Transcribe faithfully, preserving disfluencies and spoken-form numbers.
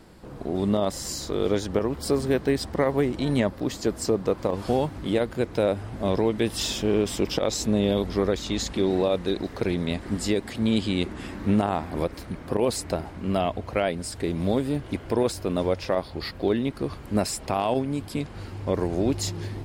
У нас разбяруцца з гэтай справай і не апусцяцца да таго, як гэта робяць сучасныя ўжо расійскія ўлады ў Крыме, дзе кнігі нават проста на украінскай мове і проста на вачах у школьніках настаўнікі рвуць